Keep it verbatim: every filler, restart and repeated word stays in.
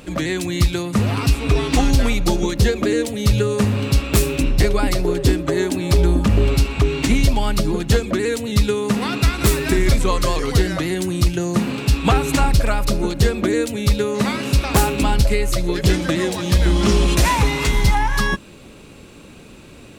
Be wilo, umi bobo jembe wilo. Ewa ingo jembe wilo. Demon go jembe wilo. There is honor jembe wilo. Mastercraft go jembe wilo. Batman Casey go jembe wilo.